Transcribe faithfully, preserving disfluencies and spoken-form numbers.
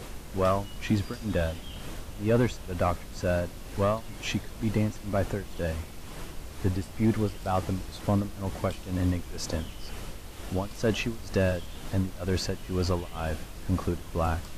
Well, she's brain dead. The other set of doctors said, well, she could be dancing by Thursday. The dispute was about the most fundamental question in existence. One said she was dead, and the other said she was alive, concluded Black.